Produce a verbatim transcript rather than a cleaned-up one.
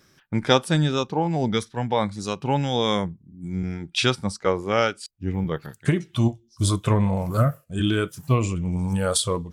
эн ка цэ не затронула, Газпромбанк не затронула, честно сказать, ерунда какая-то. Крипту затронула, да? Или это тоже не особо?